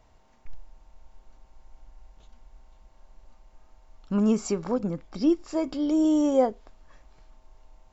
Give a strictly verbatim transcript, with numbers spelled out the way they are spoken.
мне сегодня тридцать лет